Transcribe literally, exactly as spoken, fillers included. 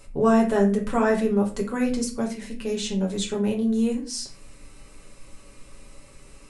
Why then deprive him of the greatest gratification of his remaining years?